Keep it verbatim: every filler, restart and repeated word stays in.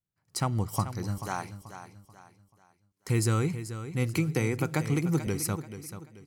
Trong một khoảng thời gian dài, thế giới, nền kinh tế và các lĩnh vực đời sống